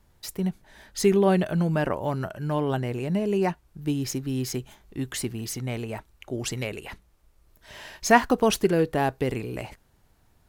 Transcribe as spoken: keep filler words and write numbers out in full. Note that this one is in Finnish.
Silloin numero on nolla neljä neljä viisi viisi yksi viisi neljä kuusi neljä. Sähköposti löytää perille